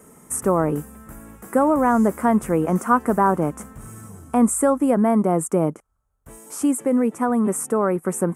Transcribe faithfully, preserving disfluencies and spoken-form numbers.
story. Go around the country and talk about it. And Sylvia Mendez did. She's been retelling the story for some